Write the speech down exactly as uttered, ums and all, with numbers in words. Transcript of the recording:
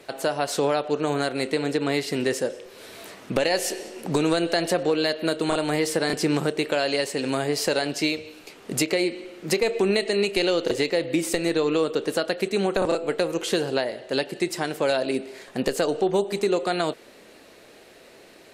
आजचा हा सोहळा पूर्ण होणार नेते म्हणजे महेश शिंदे सर. बऱ्याच गुणवंतांच्या बोलण्यातनं तुम्हाला महेश सरांची महती कळाली असेल. महेश सरांची जी काही जे काही पुण्य त्यांनी केलं होतं, जे काही बीज त्यांनी रोवलं होतं, त्याचा आता किती मोठा वटवृक्ष झाला आहे, त्याला किती छान फळं आलीत आणि त्याचा उपभोग किती लोकांना होता.